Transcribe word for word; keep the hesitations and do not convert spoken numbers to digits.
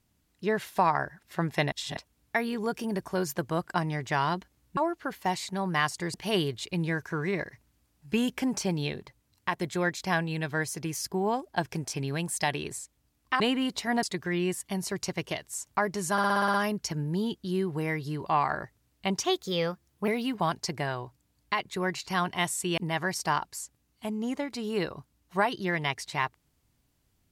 You're far from finished. Are you looking to close the book on your job? Our professional master's page in your career. Be continued at the Georgetown University School of Continuing Studies. Maybe Turnip's degrees and certificates are designed to meet you where you are and take you where you want to go. At Georgetown, S C never stops, and neither do you. Write your next chapter.